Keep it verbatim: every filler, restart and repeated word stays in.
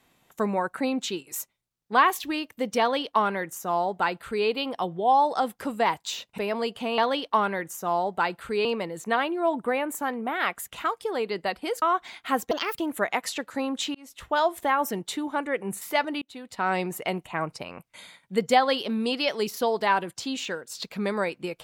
for more cream cheese. Last week, the deli honored Saul by creating a wall of kvetch. Family came. Deli honored Saul by creating, and his nine-year-old grandson Max calculated that his ma has been asking for extra cream cheese twelve thousand two hundred seventy-two times and counting. The deli immediately sold out of t-shirts to commemorate the occasion.